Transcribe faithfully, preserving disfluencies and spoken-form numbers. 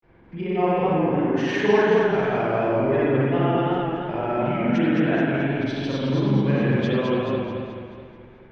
Yeah, short, uh, with not, uh, usually that means some movement until